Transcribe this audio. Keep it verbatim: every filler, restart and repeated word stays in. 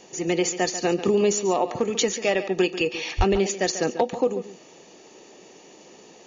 mezi Ministerstvem průmyslu a obchodu České republiky a Ministerstvem obchodu